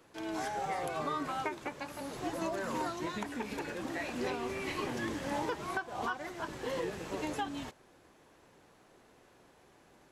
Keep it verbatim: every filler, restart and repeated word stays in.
Water?